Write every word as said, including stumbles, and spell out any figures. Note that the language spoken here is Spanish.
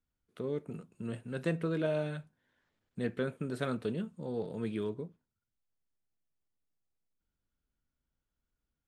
Todo no, no es, no es dentro de la, del plan de San Antonio, o, o me equivoco.